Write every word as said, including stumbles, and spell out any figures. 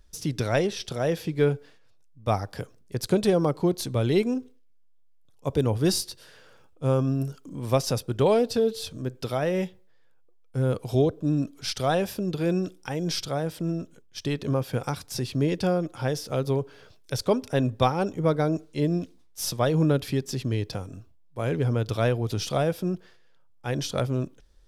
Das ist die dreistreifige Barke. Jetzt könnt ihr ja mal kurz überlegen, ob ihr noch wisst, ähm, was das bedeutet. Mit drei äh, roten Streifen drin. Ein Streifen steht immer für achtzig Meter. Heißt also, es kommt ein Bahnübergang in zweihundertvierzig Metern. Weil wir haben ja drei rote Streifen. Ein Streifen